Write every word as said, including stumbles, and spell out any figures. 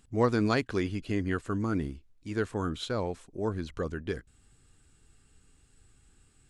More than likely, he came here for money, either for himself or his brother Dick.